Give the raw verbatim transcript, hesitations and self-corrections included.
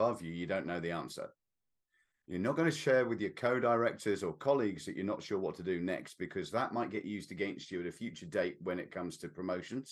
above you, you don't know the answer. You're not going to share with your co-directors or colleagues that you're not sure what to do next, because that might get used against you at a future date when it comes to promotions.